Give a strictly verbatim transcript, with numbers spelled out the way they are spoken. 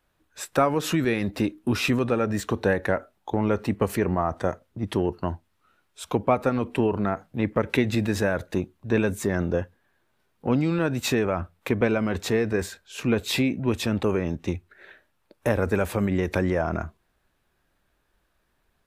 Stavo sui venti, uscivo dalla discoteca con la tipa firmata di turno. Scopata notturna nei parcheggi deserti delle aziende. Ognuna diceva che bella Mercedes sulla C duecentoventi. Era della famiglia italiana.